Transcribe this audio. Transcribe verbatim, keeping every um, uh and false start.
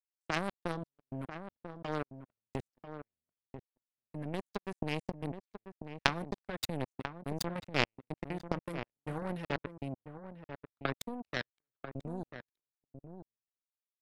In the midst of this nascent, in the midst of this nascent, talented cartoonist, Winsor McCay introduced something no one had ever seen, no one had ever seen. Cartoon characters are moved, moved.